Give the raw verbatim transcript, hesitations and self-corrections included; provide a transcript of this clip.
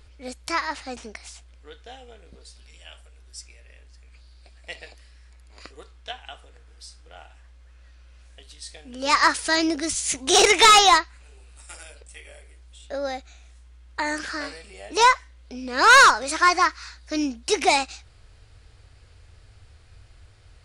Ruta Afangus. Ruta Afangus. Lia Afangus kere. Ruta Afangus. Bra. Ajiskan. Lia Afangus ger gaya. Tega gitmiş. Evet. Aha. Lia. No. Bisa kata kendiga.